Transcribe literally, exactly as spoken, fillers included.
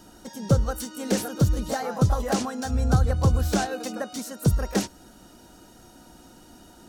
До двадцати лет за то, что я его толкал, мой номинал я повышаю, когда пишется строка.